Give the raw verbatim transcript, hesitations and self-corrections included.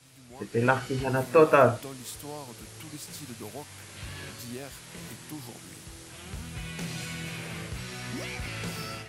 C'était l'artisanat total. Dans l'histoire de tous les styles de rock d'hier et d'aujourd'hui.